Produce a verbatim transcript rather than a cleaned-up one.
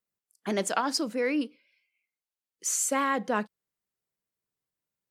And it's also very sad documentary.